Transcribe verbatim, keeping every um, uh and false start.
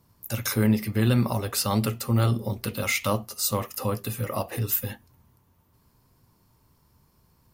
Der König-Willem-Alexander-Tunnel unter der Stadt sorgt heute für Abhilfe.